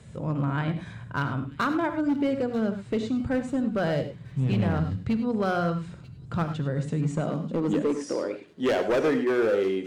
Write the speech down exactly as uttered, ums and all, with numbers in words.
online. Um, I'm not really big of a fishing person, but yeah. you know, people love controversy, so it was yes. a big story. Yeah, whether you're a